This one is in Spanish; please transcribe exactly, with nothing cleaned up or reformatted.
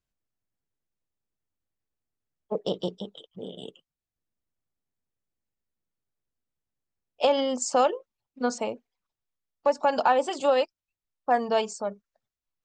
Eh, eh, eh, eh, eh. El sol, no sé, pues cuando a veces llueve cuando hay sol.